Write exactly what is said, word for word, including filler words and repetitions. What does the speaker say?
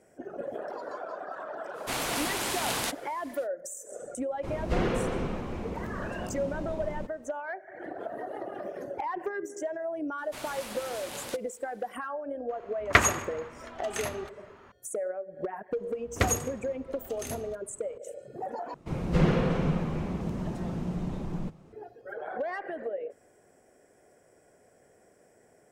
Next up, adverbs. Do you like adverbs? Do you remember what adverbs are? Adverbs generally modify verbs. They describe the how and in what way of something, as in, Sarah rapidly chugged her drink before coming on stage. Rapidly.